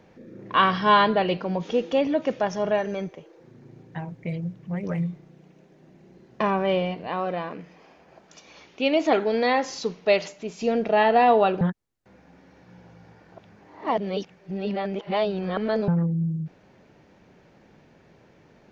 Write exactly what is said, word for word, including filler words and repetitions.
Ajá, ándale, como que, ¿qué es lo que pasó realmente? Ah, ok, muy bueno. A ver, ahora, ¿tienes alguna superstición rara o algún... Ah, ni- ni la- ni la- y nada más no- Um,